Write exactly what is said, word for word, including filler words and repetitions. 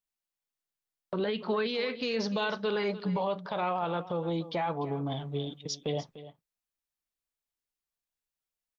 तो लाइक वही है कि इस बार तो लाइक बहुत खराब हालत हो गई, क्या बोलूं मैं अभी इस पे।